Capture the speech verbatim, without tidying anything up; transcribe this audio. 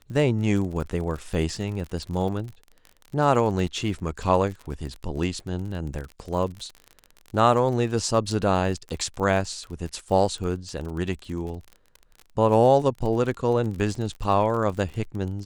They knew what they were facing at this moment. Not only Chief McCulloch with his policemen and their clubs, not only the subsidized Express with its falsehoods and ridicule, but all the political and business power of the Hickmans